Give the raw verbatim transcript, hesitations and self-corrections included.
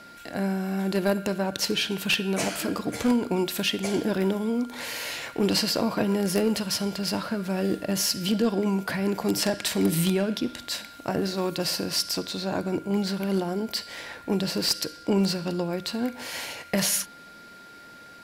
äh, der Wettbewerb zwischen verschiedenen Opfergruppen und verschiedenen Erinnerungen. Und das ist auch eine sehr interessante Sache, weil es wiederum kein Konzept von Wir gibt. Also das ist sozusagen unser Land und das ist unsere Leute. Es